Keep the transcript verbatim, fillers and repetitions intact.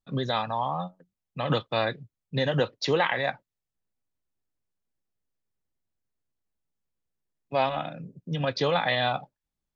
bây giờ nó nó được ờ, nên nó được chiếu lại đấy ạ. Vâng ạ. Nhưng mà chiếu lại ờ,